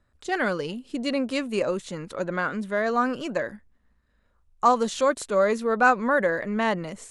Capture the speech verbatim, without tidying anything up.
Generally, he didn't give the oceans or the mountains very long either. All the short stories were about murder and madness.